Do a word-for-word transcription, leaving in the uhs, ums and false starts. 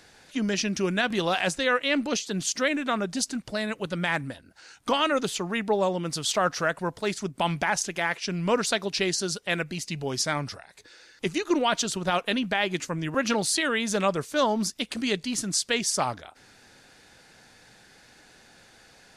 mission to a nebula as they are ambushed and stranded on a distant planet with the Madmen. Gone are the cerebral elements of Star Trek, replaced with bombastic action, motorcycle chases, and a Beastie Boys soundtrack. If you can watch this without any baggage from the original series and other films, it can be a decent space saga.